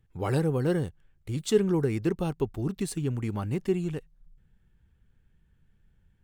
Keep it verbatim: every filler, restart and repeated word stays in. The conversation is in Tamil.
வளர வளர டீச்சருங்களோட எதிர்பார்ப்ப பூர்த்தி செய்ய முடியுமான்னே தெரியல.